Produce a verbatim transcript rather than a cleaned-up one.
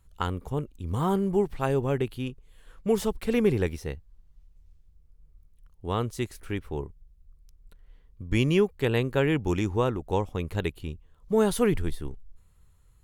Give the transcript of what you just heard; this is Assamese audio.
আনখন ইমানবোৰ ফ্লাইঅ'ভাৰ দেখি মোৰ চব খেলিমেলি লাগিছে। এক ছয় তিনি চাৰি বিনিয়োগ কেলেংকাৰিৰ বলি হোৱা লোকৰ সংখ্যা দেখি মই আচৰিত হৈছোঁ।